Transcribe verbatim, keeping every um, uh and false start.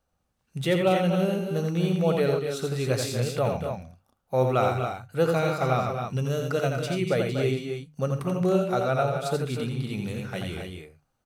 जेब्ला नोङो नोंनि मडेल सोरजिगासिनो दं, अब्ला रोखा खालाम नोङो गोनांथि बायदियै मोनफ्रोमबो आगानाव सोरगिदिं गिदिंनो हायो।